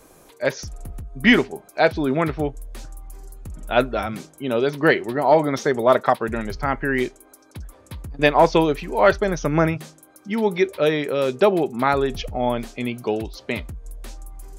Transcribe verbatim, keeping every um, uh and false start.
That's beautiful, absolutely wonderful. I, I'm, you know, that's great. We're all going to save a lot of copper during this time period. And then also, if you are spending some money, you will get a, a double mileage on any gold spent.